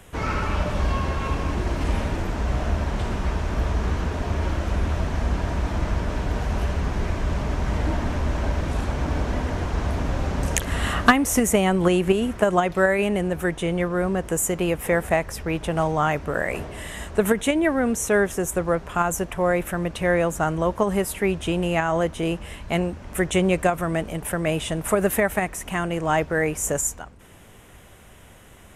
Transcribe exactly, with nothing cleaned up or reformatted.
I'm Suzanne Levy, the librarian in the Virginia Room at the City of Fairfax Regional Library. The Virginia Room serves as the repository for materials on local history, genealogy, and Virginia government information for the Fairfax County Library System.